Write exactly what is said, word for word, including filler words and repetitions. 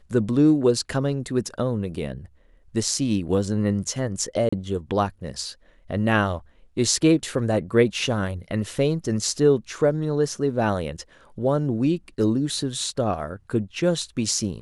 The blue was coming to its own again. The sea was an intense edge of blackness, and now, escaped from that great shine, and faint and still tremulously valiant, one weak, elusive star could just be seen.